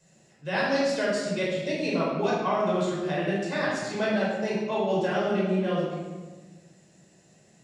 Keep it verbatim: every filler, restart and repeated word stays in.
That then starts to get you thinking about what are those repetitive tasks. You might not think, oh, well, downloading email to